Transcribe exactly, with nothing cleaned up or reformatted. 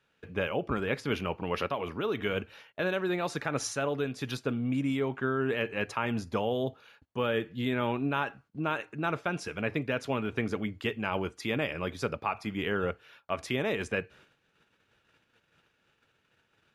the opener, the X Division opener, which I thought was really good. And then everything else, it kind of settled into just a mediocre, at, at times dull, but, you know, not not not offensive. And I think that's one of the things that we get now with T N A. And like you said, the Pop T V era of T N A is that